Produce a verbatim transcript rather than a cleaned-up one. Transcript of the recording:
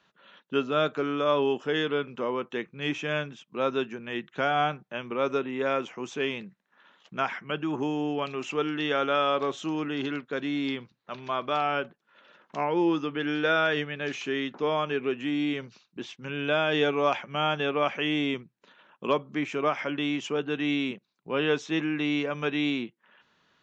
Jazakallahu khairan to our technicians, Brother Junaid Khan and Brother Riyaz Hussein. Nahmaduhu wa nusalli ala rasulihil kareem. Amma ba'd. A'udhu billahi minash shaitanir rajeem. Bismillahir rahmanir rahim. Rabbi shrah li sadri wa yassir li amri